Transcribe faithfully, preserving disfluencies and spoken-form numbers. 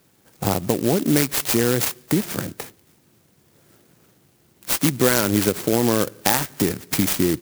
Uh, but what makes Jairus different? Steve Brown, he's a former active P C A